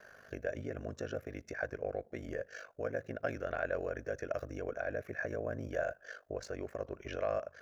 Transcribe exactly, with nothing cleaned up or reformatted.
الغذائية المنتجة في الاتحاد الأوروبي، ولكن أيضا على واردات الأغذية والأعلاف الحيوانية. وسيفرض الإجراء